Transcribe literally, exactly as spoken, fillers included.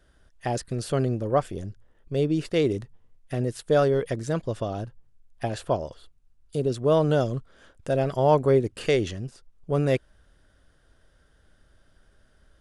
as concerning the ruffian, may be stated, and its failure exemplified, as follows. It is well known that on all great occasions, when they